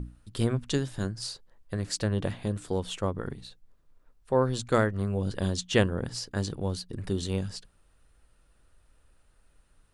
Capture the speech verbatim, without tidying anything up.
He came up to the fence and extended a handful of strawberries, for his gardening was as generous as it was enthusiastic.